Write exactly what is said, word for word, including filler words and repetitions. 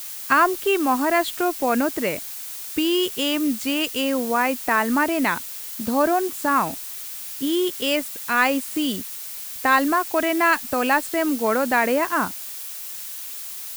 ᱟᱢ ᱠᱤ ᱢᱚᱦᱟᱨᱟᱥᱴᱨᱚ ᱯᱚᱱᱚᱛ ᱨᱮ ᱯᱤᱮᱢᱡᱮᱮᱣᱟᱭ ᱛᱟᱞᱢᱟ ᱨᱮᱱᱟᱜ ᱫᱷᱚᱨᱚᱱ ᱥᱟᱣ ᱤ ᱮᱥ ᱟᱭ ᱥᱤ ᱛᱟᱞᱢᱟ ᱠᱚᱨᱮᱱᱟᱜ ᱛᱚᱞᱟᱥᱨᱮᱢ ᱜᱚᱲᱚ ᱫᱟᱲᱮᱭᱟᱜᱼᱟ ?